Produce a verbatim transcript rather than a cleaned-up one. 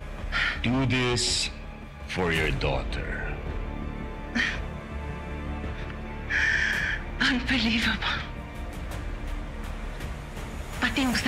Do this for your daughter. Unbelievable. Pati yung